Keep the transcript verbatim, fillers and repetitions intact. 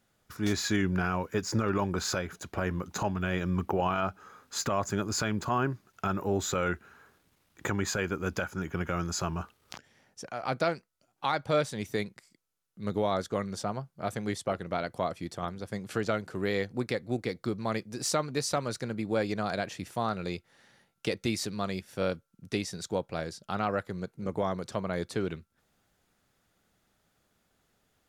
We assume now it's no longer safe to play McTominay and Maguire starting at the same time? And also, can we say that they're definitely going to go in the summer? So I don't. I personally think Maguire's gone in the summer. I think we've spoken about that quite a few times. I think for his own career, we get we'll get good money. This summer, this summer is going to be where United actually finally get decent money for decent squad players, and I reckon Maguire and McTominay are two of them.